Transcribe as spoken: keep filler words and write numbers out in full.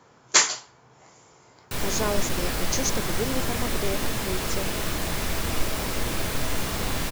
пожалуйста я хочу чтобы вы мне помогли выйти